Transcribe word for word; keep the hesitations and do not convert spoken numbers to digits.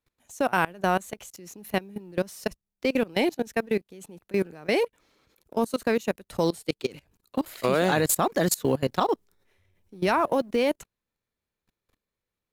så er det da seks tusen fem hundre og sytti kroner som vi skal bruke i snitt på julegaver, og så skal vi kjøpe tolv stykker. Å, fy, er det sant? Er det så høyt tall? Ja, og det